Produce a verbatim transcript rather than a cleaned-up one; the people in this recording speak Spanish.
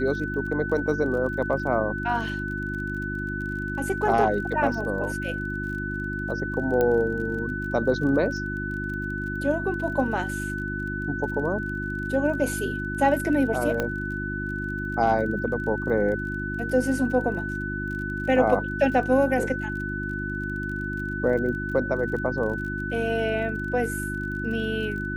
Dios, ¿y tú qué me cuentas de nuevo? ¿Qué ha pasado? Ah, ¿hace cuánto Ay, ¿qué hablamos, pasó? José? Hace como tal vez un mes, Yo creo que un poco más. un poco más. Yo creo que sí. ¿Sabes que me A divorcié? ver, ay, no te lo puedo creer. Entonces un poco más. Pero Ah, poquito, tampoco creas que tanto. bueno, y cuéntame qué pasó. Eh, pues mi